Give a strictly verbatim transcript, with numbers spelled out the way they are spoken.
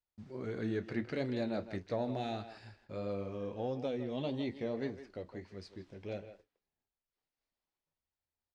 je pripremljena, pitoma, onda i ona njih, evo vidite kako ih vaspita, gledajte.